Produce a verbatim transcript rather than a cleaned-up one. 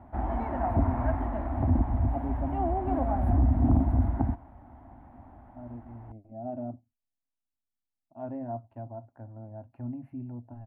अरे यार आप, अरे आप क्या बात कर रहे हो यार, क्यों नहीं फील होता है?